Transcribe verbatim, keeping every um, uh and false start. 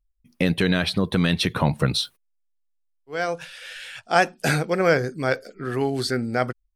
International Dementia Conference? Well, I, one of my, my roles in Aberdeen